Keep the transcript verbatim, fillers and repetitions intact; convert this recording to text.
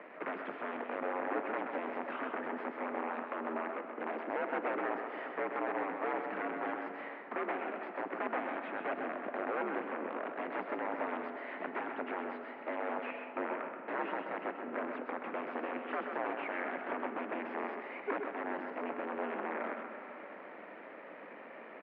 Best to find here there are more train and comprehensive formal map on the market. It has multiple bedrooms, built in the world class complex, probiotics, or probiotics for betterment, a wonderful formula, digestive enzymes, adaptogens, and much more. I usually take it once or twice a day, just to make sure I've covered my bases, if I miss anything I'm not aware of.